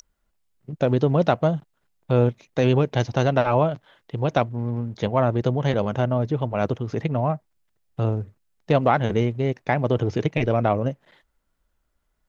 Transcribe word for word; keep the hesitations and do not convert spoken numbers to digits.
Tại vì tôi mới tập á. ờ, Tại vì mới thời, thời gian đầu á thì mới tập, ừm, chẳng qua là vì tôi muốn thay đổi bản thân thôi chứ không phải là tôi thực sự thích nó. ờ Thế ông đoán thử đi cái cái mà tôi thực sự thích ngay từ ban đầu luôn đấy.